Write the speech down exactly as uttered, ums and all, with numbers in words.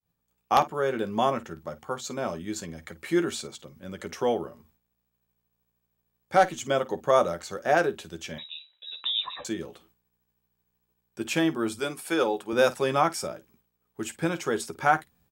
operated and monitored by personnel using a computer system in the control room. Packaged medical products are added to the chamber, sealed. The chamber is then filled with ethylene oxide, which penetrates the pack